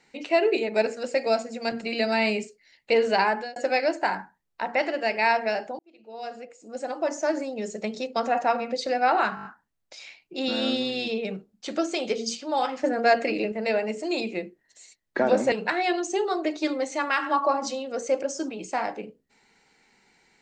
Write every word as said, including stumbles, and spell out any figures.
e quero ir. Agora, se você gosta de uma trilha mais pesada, você vai gostar. A Pedra da Gávea ela é tão perigosa que você não pode ir sozinho, você tem que contratar alguém pra te levar lá. Ah, E, tipo assim, tem gente que morre fazendo a trilha, entendeu? É nesse nível. caramba. Você, ah, eu não sei o nome daquilo, mas você amarra uma cordinha em você pra subir, sabe?